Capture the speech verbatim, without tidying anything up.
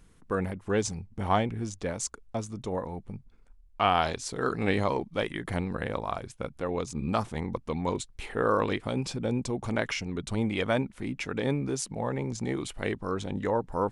Byrne had risen behind his desk as the door opened. "I certainly hope that you can realize that there was nothing but the most purely coincidental connection between the event featured in this morning's newspapers and your performance